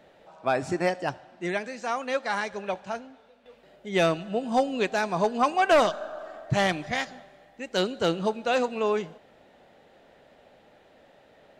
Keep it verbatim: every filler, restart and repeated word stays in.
Vậy xin hết chưa? Điều răn thứ sáu, nếu cả hai cùng độc thân, bây giờ muốn hung người ta mà hung không có được, thèm khát, cứ tưởng tượng hung tới hung lui.